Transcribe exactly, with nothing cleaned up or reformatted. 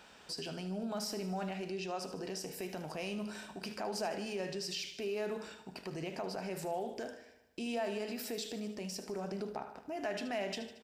Ou seja, nenhuma cerimônia religiosa poderia ser feita no reino, o que causaria desespero, o que poderia causar revolta, e aí ele fez penitência por ordem do Papa. Na Idade Média,